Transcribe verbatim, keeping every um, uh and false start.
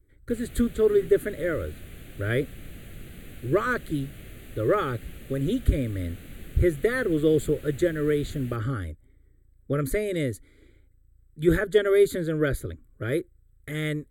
Because it's two totally different eras, right? Rocky, The Rock, when he came in, his dad was also a generation behind. What I'm saying is, you have generations in wrestling, right? And